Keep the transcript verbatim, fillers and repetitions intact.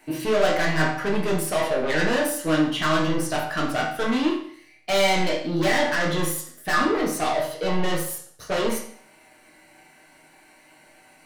I feel like I have pretty good self-awareness when challenging stuff comes up for me. And yet I just found myself in this place